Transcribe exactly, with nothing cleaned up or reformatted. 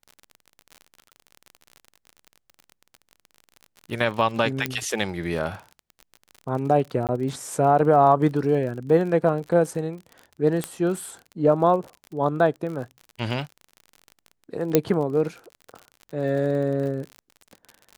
Yine Van Dijk'ta Kim? kesinim gibi ya. Van Dijk ya abi. Sağır bir abi duruyor yani. Benim de kanka senin Vinicius, Yamal, Van Dijk değil mi? Hı hı. Benim de kim olur? Ee,